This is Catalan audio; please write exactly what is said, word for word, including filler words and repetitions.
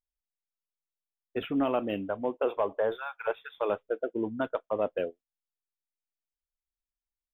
És un element de molta esveltesa gràcies a l'estreta columna que fa de peu.